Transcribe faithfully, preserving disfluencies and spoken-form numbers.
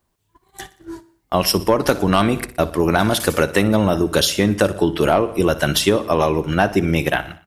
El suport econòmic a programes que pretenguen l'educació intercultural i l'atenció a l'alumnat immigrant.